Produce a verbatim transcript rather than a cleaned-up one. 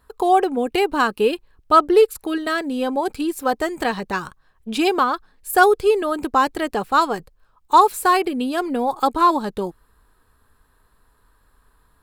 Code મોટે ભાગે public સ્કૂલના નિયમોથી સ્વતંત્ર હતા, જેમાં સૌથી નોંધપાત્ર તફાવત ઓફસાઈડ નિયમનો અભાવ હતો.